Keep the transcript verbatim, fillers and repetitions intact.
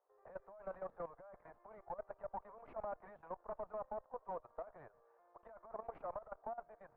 Retorna ali ao seu lugar, Cris. Por enquanto, daqui a pouquinho vamos chamar a Cris de novo para fazer uma foto com todos, tá, Cris? Porque agora vamos chamar a quase visita.